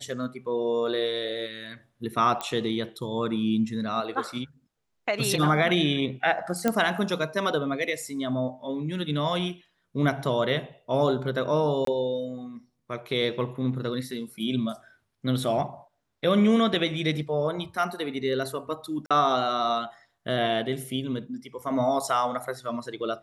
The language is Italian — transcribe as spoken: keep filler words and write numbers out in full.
c'erano tipo le, le facce degli attori in generale, Ah, così. Possiamo carino. magari, eh, possiamo fare anche un gioco a tema dove magari assegniamo a ognuno di noi un attore o, il prota- o qualche, qualcuno, un protagonista di un film, non lo so, e ognuno deve dire tipo, ogni tanto deve dire la sua battuta eh, del film, tipo famosa, una frase famosa di quell'attore.